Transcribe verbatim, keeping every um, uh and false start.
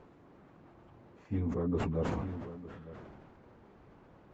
фильм враг государства.